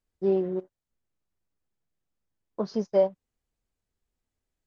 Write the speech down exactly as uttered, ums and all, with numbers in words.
जी जी, उसी से।